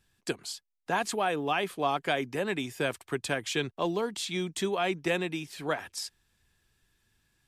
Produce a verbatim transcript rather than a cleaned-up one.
victims. That's why LifeLock Identity Theft Protection alerts you to identity threats.